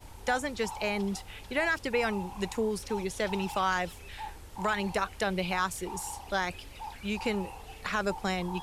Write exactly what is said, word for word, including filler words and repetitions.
doesn't just end. You don't have to be on the tools till you're seventy-five running duct under houses. Like, you can have a plan. You